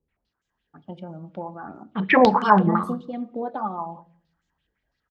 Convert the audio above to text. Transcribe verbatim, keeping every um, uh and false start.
马上就能播完了。哦，这么快吗？我们今天播到